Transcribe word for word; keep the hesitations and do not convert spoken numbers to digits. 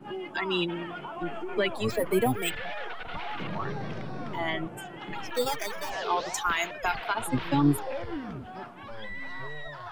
I mean, like you said, they don't make it anymore. And I feel like I say that all the time about classic films.